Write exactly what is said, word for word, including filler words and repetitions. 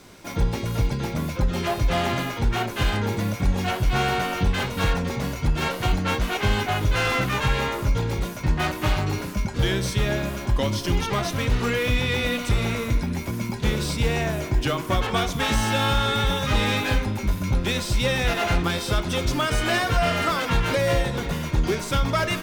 This year, costumes must be pretty. This year, jump up must be sunny. This year, my subjects must never complain. Will somebody